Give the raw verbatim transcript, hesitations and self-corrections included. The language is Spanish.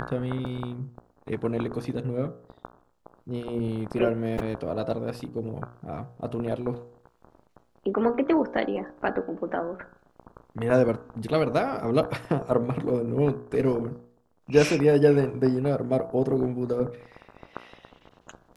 a mí eh, ponerle cositas nuevas y tirarme toda la tarde así como a, a tunearlo. ¿Y cómo qué te gustaría para tu computador? Mira, de ver- yo la verdad, hablar, armarlo de nuevo entero, weón. Ya sería ya de, de lleno de armar otro computador.